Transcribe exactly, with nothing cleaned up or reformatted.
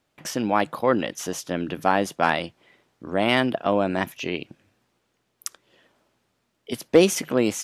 X and Y coordinate system devised by Rand O M F G. It's basically a